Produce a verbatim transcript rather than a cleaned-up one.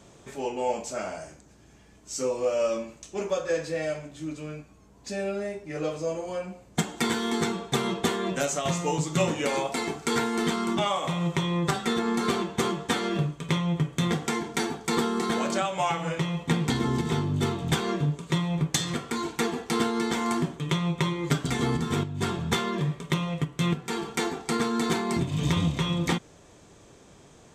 for a long time. So, um, what about that jam you was doing? Your Love Is on the One? That's how it's supposed to go, y'all. Uh. Watch out, Marvin.